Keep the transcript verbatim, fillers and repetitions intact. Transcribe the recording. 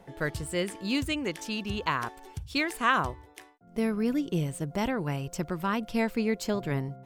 purchases using the T D app. Here's how. There really is a better way to provide care for your children.